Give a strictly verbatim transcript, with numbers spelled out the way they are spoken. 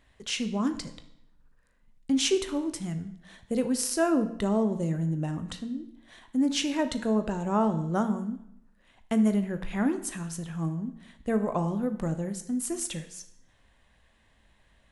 that she wanted. And she told him that it was so dull there in the mountain, and that she had to go about all alone, and that in her parents' house at home there were all her brothers and sisters.